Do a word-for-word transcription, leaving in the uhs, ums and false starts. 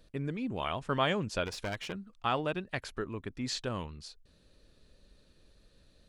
In the meanwhile, for my own satisfaction, I'll let an expert look at these stones.